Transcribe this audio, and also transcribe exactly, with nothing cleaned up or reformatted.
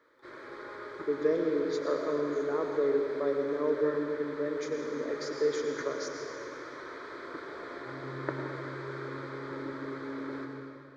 The venues are owned and operated by the Melbourne Convention and Exhibition Trust.